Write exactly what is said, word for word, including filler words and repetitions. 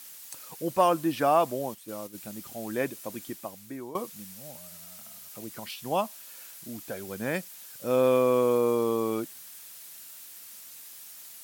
On parle déjà, bon, c'est avec un écran O L E D fabriqué par B O E, mais non, un fabricant chinois ou taïwanais. Euh,